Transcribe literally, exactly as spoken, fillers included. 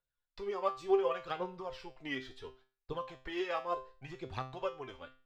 তুমি আমার জীবনে অনেক আনন্দ আর সুখ নিয়ে এসেছো। তোমাকে পেয়ে আমার নিজেকে ভাগ্যবান মনে হয়।